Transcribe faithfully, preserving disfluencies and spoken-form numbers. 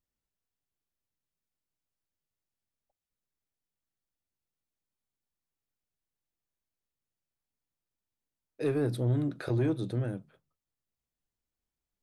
Evet, onun kalıyordu değil mi hep?